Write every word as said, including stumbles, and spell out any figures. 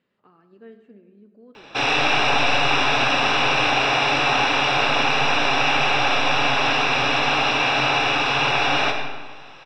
啊，一个人去旅行孤独。